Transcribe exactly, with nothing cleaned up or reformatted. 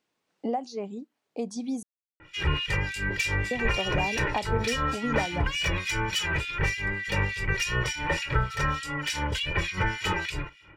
L'Algérie est divisée en deux territoriales appelées wilayas.